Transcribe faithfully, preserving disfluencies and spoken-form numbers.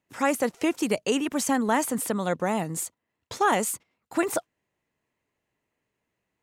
Priced at fifty to eighty percent less than similar brands. Plus, Quince